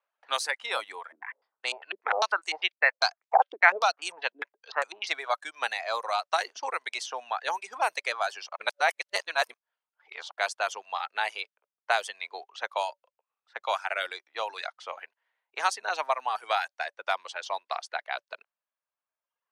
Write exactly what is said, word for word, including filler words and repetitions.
No sekin on juuri näin. Niin nyt me ajateltiin sitten, että käyttäkää hyvät ihmiset nyt se viisi kymmenen euroa tai suurempikin summa johonkin hyvän tekeväisyysarvoon. Eikä tehty näitä, jos käyttää summaa näihin täysin niin kuin seko, sekohäröily joulujaksoihin. Ihan sinänsä varmaan hyvä, että ette tämmöiseen sontaa sitä käyttänyt.